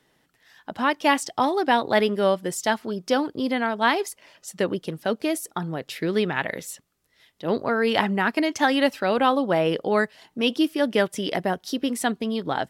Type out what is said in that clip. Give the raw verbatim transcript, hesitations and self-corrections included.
a podcast all about letting go of the stuff we don't need in our lives so that we can focus on what truly matters. Don't worry, I'm not going to tell you to throw it all away or make you feel guilty about keeping something you love.